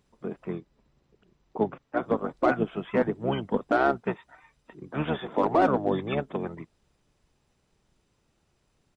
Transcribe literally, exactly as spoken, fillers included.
este, conquistando respaldos sociales muy importantes, incluso se formaron movimientos en